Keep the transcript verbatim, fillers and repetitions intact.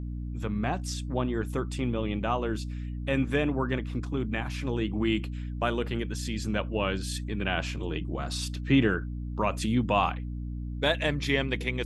the Mets, one year, thirteen million dollars. And then we're going to conclude National League Week by looking at the season that was in the National League West. Peter, brought to you by BetMGM, the king of